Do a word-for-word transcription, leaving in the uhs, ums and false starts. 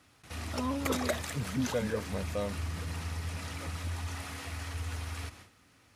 Oh my god. I'm trying to go for my thumb.